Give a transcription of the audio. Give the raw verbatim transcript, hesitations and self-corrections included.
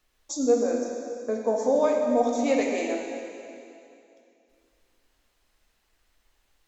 De wurd. It konvooi mocht fierder gean.